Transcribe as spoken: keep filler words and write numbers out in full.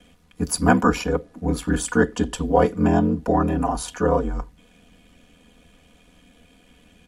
Its membership was restricted to white men born in Australia.